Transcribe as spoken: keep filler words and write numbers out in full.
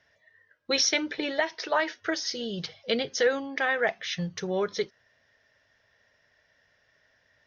We simply let life proceed in its own direction towards its